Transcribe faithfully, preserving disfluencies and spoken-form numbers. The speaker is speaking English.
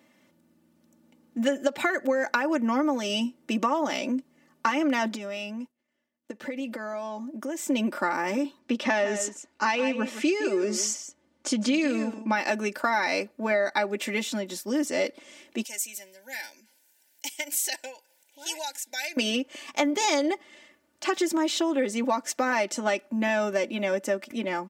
the the part where I would normally be bawling, I am now doing the pretty girl glistening cry because, because I, I refuse, refuse to do, do my ugly cry where I would traditionally just lose it because he's in the room. And so what? He walks by me and then touches my shoulder as he walks by to, like, know that, you know, it's okay, you know,